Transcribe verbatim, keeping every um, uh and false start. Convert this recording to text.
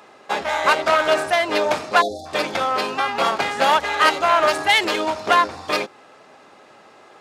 I'm gonna send you back to your mama. Lord, I'm gonna send you back to